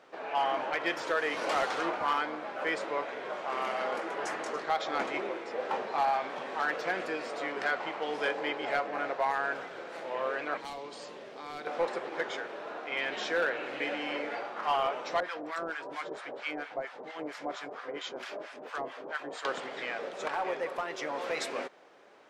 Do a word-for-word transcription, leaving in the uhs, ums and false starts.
Um, I did start a uh, group on Facebook uh, for caution on decoys. Um, our intent is to have people that maybe have one in a barn or in their house uh, to post up a picture and share it, and maybe uh, try to learn as much as we can by pulling as much information from every source we can. So how would they find you on Facebook?